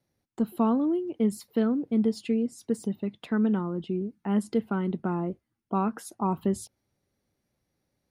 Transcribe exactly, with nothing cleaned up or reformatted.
The following is film industry specific terminology as defined by Box Office.